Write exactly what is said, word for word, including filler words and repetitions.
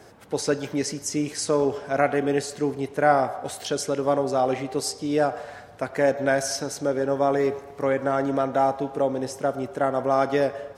V posledních měsících jsou Rady ministrů vnitra ostře sledovanou záležitostí a také dnes jsme věnovali projednání mandátu pro ministra vnitra na vládě